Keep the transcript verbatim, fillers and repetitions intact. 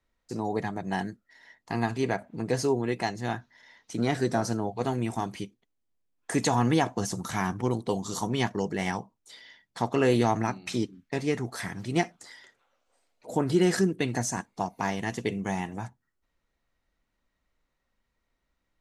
สโนว์ไปทำแบบนั้นทั้งๆที่แบบมันก็สู้มาด้วยกันใช่ไหมทีเนี้ยคือจอห์นสโนว์ก็ต้องมีความผิดคือจอห์นไม่อยากเปิดสงครามพูดตรงๆคือเขาไม่อยากรบแล้วเขาก็เลยยอมรับผิดเพื่อที่จะถูกขังทีเนี้ยคนที่ได้ขึ้นเป็นกษัตริย์ต่อไปน่าจะเป็นแบรนด์ปะ